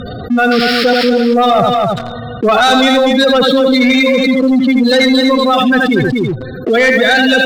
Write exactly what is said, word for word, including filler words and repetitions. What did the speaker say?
من اتقوا الله وآمنوا برسوله يؤتكم كفلين من رحمته ويجعل لكم